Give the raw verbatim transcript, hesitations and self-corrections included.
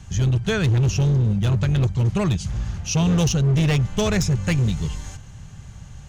de ustedes, ya no son, ya no están en los controles, son los directores técnicos.